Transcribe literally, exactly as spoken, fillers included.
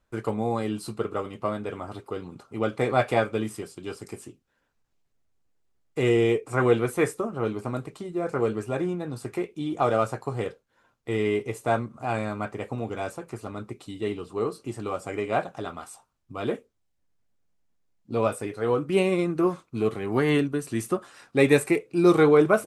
Es como el super brownie para vender más rico del mundo. Igual te va a quedar delicioso, yo sé que sí. Eh, revuelves esto, revuelves la mantequilla, revuelves la harina, no sé qué, y ahora vas a coger eh, esta ah, materia como grasa, que es la mantequilla y los huevos, y se lo vas a agregar a la masa, ¿vale? Lo vas a ir revolviendo, lo revuelves, listo. La idea es que lo revuelvas